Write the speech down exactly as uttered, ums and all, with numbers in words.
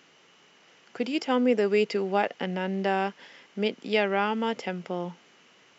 Could YOU Tell Me The Way to Wat Ananda Metyarama Temple